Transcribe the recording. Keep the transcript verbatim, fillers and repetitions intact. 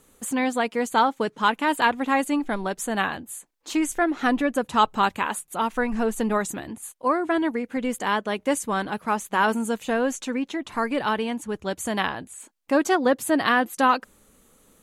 Listeners like yourself with podcast advertising from Libsyn Ads. Choose from hundreds of top podcasts offering host endorsements, or run a reproduced ad like this one across thousands of shows to reach your target audience with Libsyn Ads. Go to libsyn ads dot com.